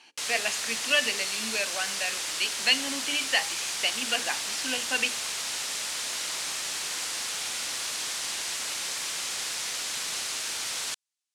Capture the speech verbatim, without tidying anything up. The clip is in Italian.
Per la scrittura delle lingue Rwanda-Rundi vengono utilizzati sistemi basati sull'alfabetismo.